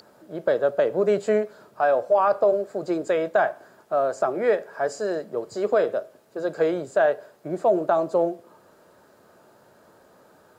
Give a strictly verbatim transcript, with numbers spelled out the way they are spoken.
以北的北部地区，还有花东附近这一带，呃，赏月还是有机会的，就是可以在鱼凤当中